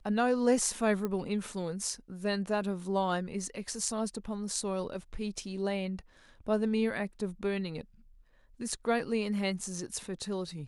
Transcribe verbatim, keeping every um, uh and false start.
A no less favourable influence than that of lime is exercised upon the soil of peaty land by the mere act of burning it. This greatly enhances its fertility.